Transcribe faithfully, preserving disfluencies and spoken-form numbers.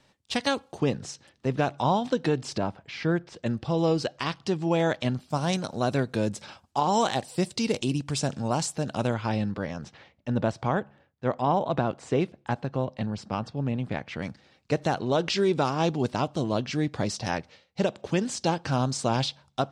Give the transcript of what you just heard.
Check out Quince. They've got all the good stuff, shirts and polos, activewear, and fine leather goods, all at fifty to eighty percent less than other high-end brands. And the best part? They're all about safe, ethical, and responsible manufacturing. Get that luxury vibe without the luxury price tag. Hit up quince.com slash